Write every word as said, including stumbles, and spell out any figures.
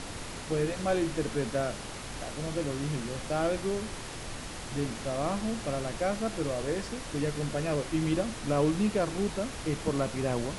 pueden malinterpretar. Ya como te lo dije, yo salgo del trabajo para la casa, pero a veces estoy acompañado. Y mira, la única ruta es por la piragua.